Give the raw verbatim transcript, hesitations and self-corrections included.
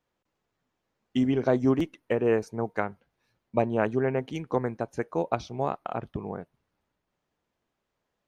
Ibilgailurik ere ez neukan, baina Julenekin komentatzeko asmoa hartu nuen.